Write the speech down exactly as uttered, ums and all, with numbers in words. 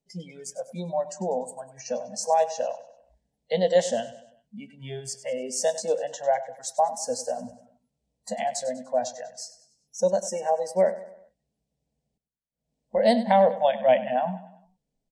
to use a few more tools when you're showing a slideshow. In addition, you can use a Sentio interactive response system to answer any questions. So let's see how these work. We're in PowerPoint right now,